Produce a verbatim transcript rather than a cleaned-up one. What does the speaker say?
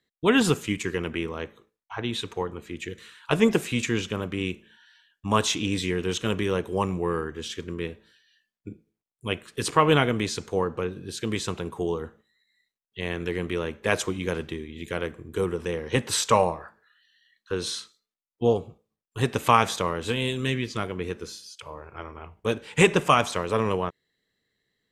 What is the future going to be like? How do you support in the future? I think the future is going to be much easier. There's going to be like one word. It's going to be like, it's probably not going to be support, but it's going to be something cooler. And they're going to be like, that's what you got to do. You got to go to there, hit the star. Because, well, hit the five stars. I mean, maybe it's not going to be hit the star. I don't know. But hit the five stars. I don't know why.